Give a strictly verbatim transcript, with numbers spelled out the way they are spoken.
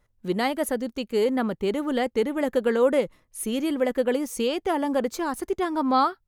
விநாயக சதுர்த்திக்கு நம்ம தெருவுல தெரு விளக்குகளோடு, சீரியல் விளக்குகளையும் சேர்த்து அலங்கரிச்சு அசத்திட்டாங்கம்மா.